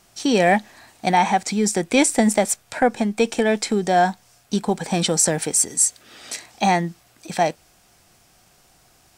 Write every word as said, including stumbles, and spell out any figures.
here, and I have to use the distance that's perpendicular to the equal potential surfaces. And if I